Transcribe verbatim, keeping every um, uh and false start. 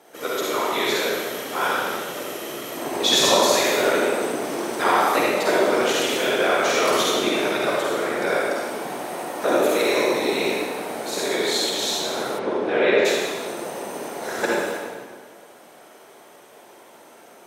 but do not use it. Um, it's just a lot to think about it. Now, I think total energy turned out should also be a helicopter running there. Hopefully it'll be as soon as just, uh, there it is.